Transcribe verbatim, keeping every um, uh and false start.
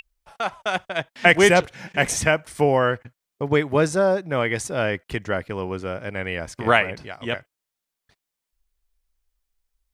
except Which, except for oh, wait, was uh no, I guess uh, Kid Dracula was a, an N E S game, right? right? Yeah. Okay. Yep.